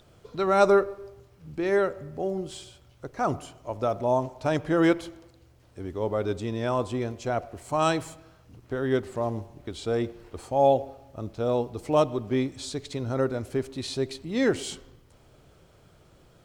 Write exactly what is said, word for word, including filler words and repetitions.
The rather bare bones account of that long time period, if we go by the genealogy in chapter five, the period from, you could say, the fall until the flood would be sixteen fifty-six years.